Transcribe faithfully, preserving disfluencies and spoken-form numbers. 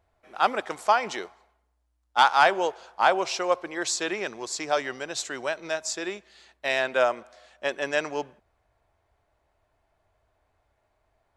I'm going to come find you. I, I will I will show up in your city, and we'll see how your ministry went in that city, and um, and, and then we'll